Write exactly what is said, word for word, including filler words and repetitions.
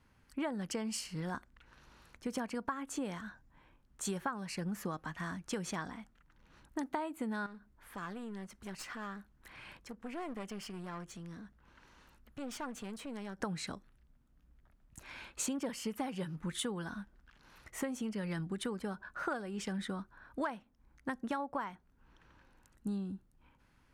认了真实了，就叫这个八戒啊解放了绳索，把他救下来。那呆子呢，法力呢就比较差，就不认得这是个妖精啊，便上前去呢要动手。行者实在忍不住了，孙行者忍不住就喝了一声说：喂，那妖怪，你